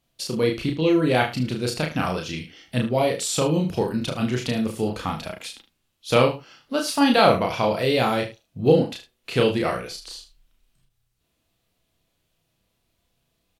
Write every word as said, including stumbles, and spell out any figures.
the way people are reacting to this technology and why it's so important to understand the full context. So let's find out about how A I won't kill the artists.